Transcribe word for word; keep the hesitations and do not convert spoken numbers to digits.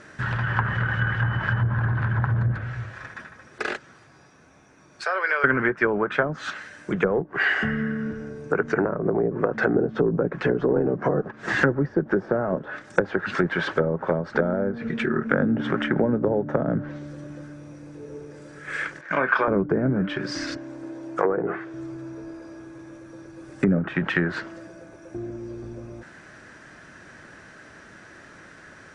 So how do we know they're going to be at the old witch house? We don't. But if they're not, then we have about ten minutes till Rebecca tears Elena apart. So if we sit this out, Esther completes her spell, Klaus dies, you get your revenge, is what you wanted the whole time. The only collateral damage is Elena. You know what you choose.